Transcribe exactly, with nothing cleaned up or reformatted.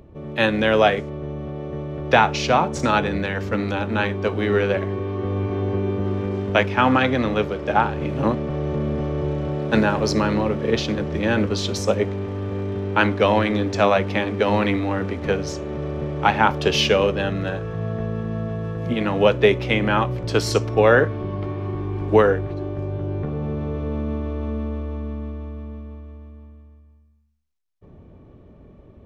And they're like, that shot's not in there from that night that we were there. Like, how am I gonna live with that, you know? And that was my motivation at the end, was just like, I'm going until I can't go anymore, because I have to show them that, you know, what they came out to support worked.